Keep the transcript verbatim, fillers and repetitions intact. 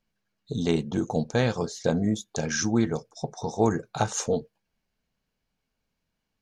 Les deux compères s'amusent à jouer leur propre rôle à fond.